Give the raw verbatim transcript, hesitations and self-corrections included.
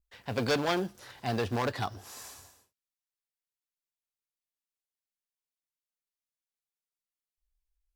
Have a good one, and there's more to come.